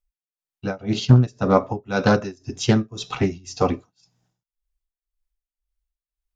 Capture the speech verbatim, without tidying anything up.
La región estaba poblada desde tiempos prehistóricos.